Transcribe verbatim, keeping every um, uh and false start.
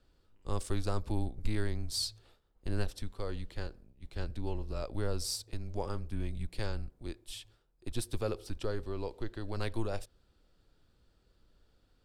Uh, for example, gearings in an F two car, you can't you can't do all of that. Whereas in what I'm doing, you can, which it just develops the driver a lot quicker. When I go to F